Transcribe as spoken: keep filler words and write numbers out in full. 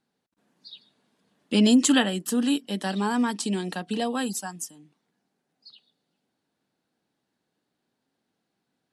Penintsulara itzuli eta armada matxinoen kapilaua izan zen.